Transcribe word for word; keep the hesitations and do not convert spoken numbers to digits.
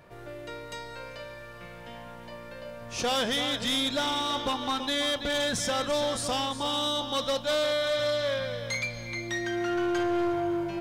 शाही जिला बमने बेसरो सामा मददे